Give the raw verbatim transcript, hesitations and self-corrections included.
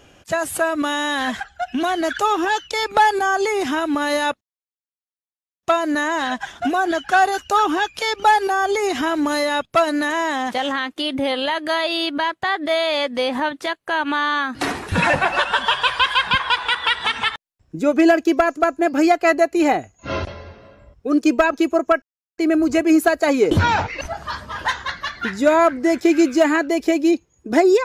चश्मा मन तोह के बना ली हम अपना, मन कर तोह के बना ली हम अपना। चल हाँ की ढेर लगई बात दे दे हम चक्कमा। जो भी लड़की बात बात में भैया कह देती है, उनकी बाप की प्रॉपर्टी में मुझे भी हिस्सा चाहिए। जब देखेगी जहाँ देखेगी भैया